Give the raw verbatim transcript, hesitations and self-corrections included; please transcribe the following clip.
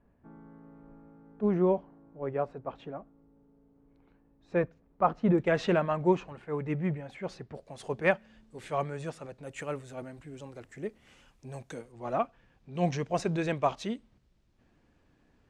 Toujours, on regarde cette partie-là. Cette partie de cacher la main gauche, on le fait au début, bien sûr, c'est pour qu'on se repère. Au fur et à mesure, ça va être naturel, vous n'aurez même plus besoin de calculer. Donc, euh, voilà. Donc, je prends cette deuxième partie.